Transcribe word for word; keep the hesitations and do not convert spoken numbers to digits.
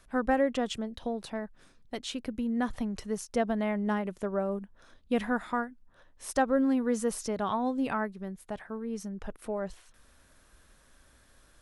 Her better judgment told her that she could be nothing to this debonair knight of the road, yet her heart stubbornly resisted all the arguments that her reason put forth.